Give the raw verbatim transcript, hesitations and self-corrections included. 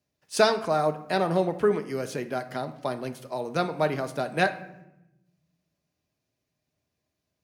SoundCloud, and on home improvement u s a dot com. Find links to all of them at mighty house dot net.